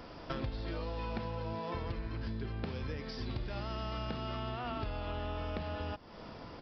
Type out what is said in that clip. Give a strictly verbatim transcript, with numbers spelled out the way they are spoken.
Te puede excitar.